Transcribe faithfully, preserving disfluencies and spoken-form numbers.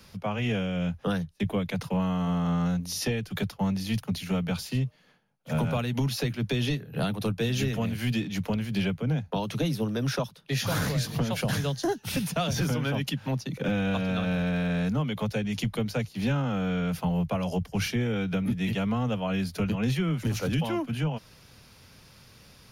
Paris, euh, ouais. c'est quoi, quatre-vingt-dix-sept ou quatre-vingt-dix-huit quand il jouait à Bercy. Tu euh, compares les Bulls avec le P S G, j'ai rien contre le P S G. Du point mais... de vue des, du point de vue des Japonais. Bon, en tout cas, ils ont le même short. Les shorts, ouais, ils les shorts sont identiques. C'est son même équipementier. Euh, non, mais quand t'as une équipe comme ça qui vient, enfin, euh, on va pas leur reprocher d'amener des gamins, d'avoir les étoiles dans les yeux. Mais pas du tout. Un peu dur.